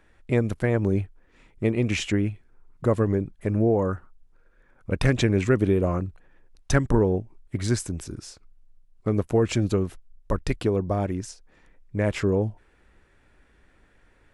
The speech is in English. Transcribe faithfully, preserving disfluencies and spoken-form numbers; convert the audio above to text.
and the family, and industry, government, and war, attention is riveted on temporal existences, on the fortunes of particular bodies, natural